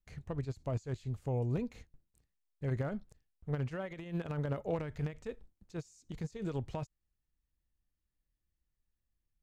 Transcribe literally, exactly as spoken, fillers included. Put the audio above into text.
probably just by searching for link. There we go. I'm going to drag it in and I'm going to auto connect it. Just, you can see the little plus